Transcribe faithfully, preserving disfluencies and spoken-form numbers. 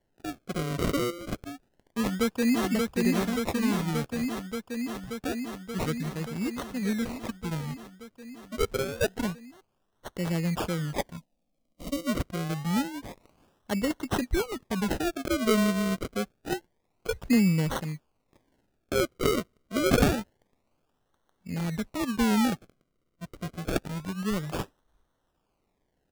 сказали солнышко. Солнышко улыбнулось, а дальше цыпленок подошел к другому яичку и ткнул носом. Надо подумать, ответил строгий голос.